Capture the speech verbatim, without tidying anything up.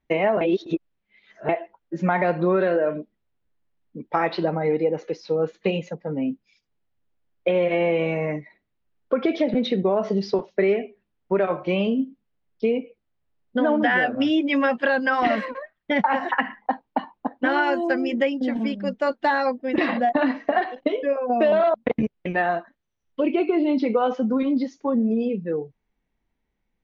dela e que é, esmagadora parte da maioria das pessoas pensam também. É... Por que que a gente gosta de sofrer por alguém que não, não dá a mínima para nós? Nossa, me identifico total com isso daí. Então, menina, por que que a gente gosta do indisponível?